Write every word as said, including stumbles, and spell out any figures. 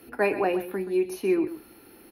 Great way for you to